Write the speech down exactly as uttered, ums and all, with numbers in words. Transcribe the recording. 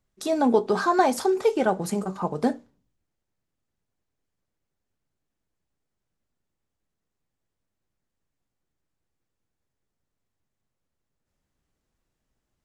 느끼는 것도 하나의 선택이라고 생각하거든?